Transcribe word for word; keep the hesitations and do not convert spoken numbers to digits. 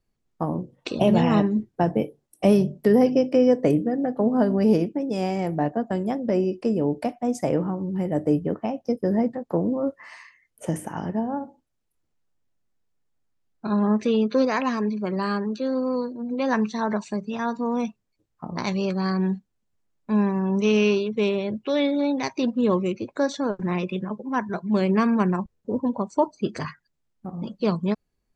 Ồ, Kiểu em nếu bà mà bà biết, ê, tôi thấy cái cái, cái tiệm đó nó cũng hơi nguy hiểm đó nha. Bà có cân nhắc đi cái vụ cắt lấy sẹo không hay là tìm chỗ khác, chứ tôi thấy nó cũng sợ sợ đó. ờ, thì tôi đã làm thì phải làm chứ, biết làm sao được, phải theo thôi. Ồ, Tại vì là ừm, về về tôi đã tìm hiểu về cái cơ sở này thì nó cũng hoạt động mười năm và nó cũng không có phốt gì cả. ồ, Đấy, kiểu như